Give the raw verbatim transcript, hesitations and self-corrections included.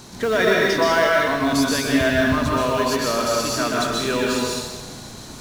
Because I didn't try it on this thing yet, I might as well at least uh, see how this feels.